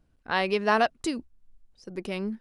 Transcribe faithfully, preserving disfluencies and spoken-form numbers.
"I give that up too," said the king.